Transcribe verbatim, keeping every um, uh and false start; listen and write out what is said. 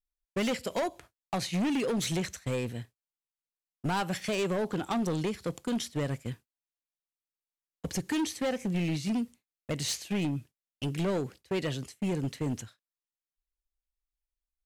We lichten op als jullie ons licht geven. Maar we geven ook een ander licht op kunstwerken. Op de kunstwerken die jullie zien bij de stream in Glow tweeduizend vierentwintig.